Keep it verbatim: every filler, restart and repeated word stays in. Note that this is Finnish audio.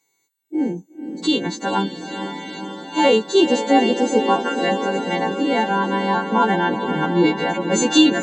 Hmm, kiinnostavaa. Hei, kiitos, tämä oli tosi paljon, että olit meidän vieraana ja mä olen ainakin ihan myyty ja rupesin kiinnostaa.